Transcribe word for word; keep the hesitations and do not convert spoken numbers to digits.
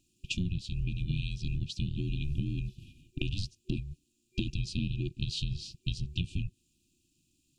between us in many ways, and we're still learning and growing. I just, I, like I said, that this is, is a different